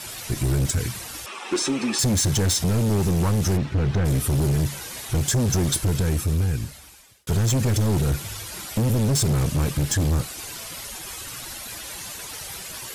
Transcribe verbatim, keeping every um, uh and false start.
at your intake. The C D C suggests no more than one drink per day for women and two drinks per day for men. But as you get older, even this amount might be too much.